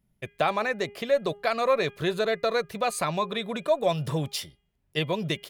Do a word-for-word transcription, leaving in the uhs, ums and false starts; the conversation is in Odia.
କ୍ରେତାମାନେ ଦେଖିଲେ ଦୋକାନର ରେଫ୍ରିଜରେଟରରେ ଥିବା ସାମଗ୍ରୀଗୁଡ଼ିକ ଗନ୍ଧଉଛି ଏବଂ ଦେଖି